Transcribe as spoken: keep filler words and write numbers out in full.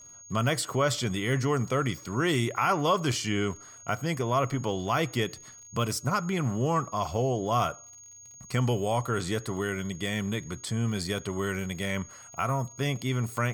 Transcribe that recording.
My next question, the Air Jordan thirty-three. I love the shoe. I think a lot of people like it, but it's not being worn a whole lot. Kemba Walker is yet to wear it in the game. Nick Batum is yet to wear it in the game. I don't think even Frank